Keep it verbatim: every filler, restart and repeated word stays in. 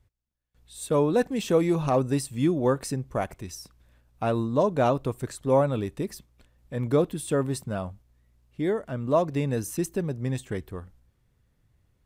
So let me show you how this view works in practice. I'll log out of Explore Analytics and go to ServiceNow. Here I'm logged in as System Administrator.